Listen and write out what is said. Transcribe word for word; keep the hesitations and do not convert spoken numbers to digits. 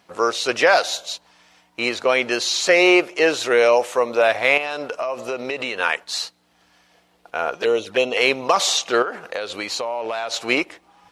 verse suggests. He's going to save Israel from the hand of the Midianites. Uh, there has been a muster, as we saw last week,